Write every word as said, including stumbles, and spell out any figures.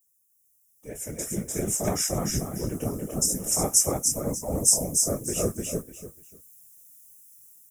Der Vertrieb der Fahrschalen wurde damit aus dem Fahrzeug aus örtlicher